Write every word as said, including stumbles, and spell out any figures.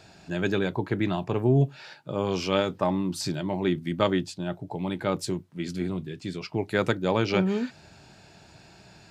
nevedeli ako keby na prvú, že tam si nemohli vybaviť nejakú komunikáciu, vyzdvihnúť deti zo škôlky a tak ďalej, že mm-hmm.